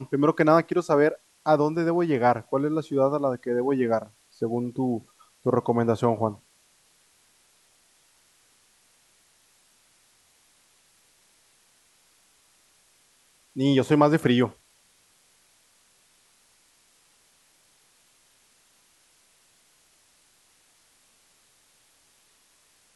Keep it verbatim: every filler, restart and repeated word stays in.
Primero que nada, quiero saber a dónde debo llegar. ¿Cuál es la ciudad a la que debo llegar, según tu, tu recomendación, Juan? Ni yo soy más de frío.